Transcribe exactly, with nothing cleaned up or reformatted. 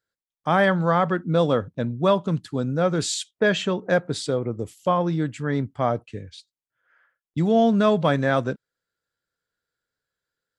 I am Robert Miller, and welcome to another special episode of the Follow Your Dream podcast. You all know by now that